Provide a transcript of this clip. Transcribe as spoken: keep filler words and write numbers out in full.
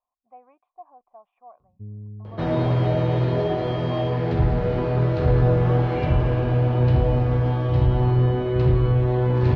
They reached the hotel shortly.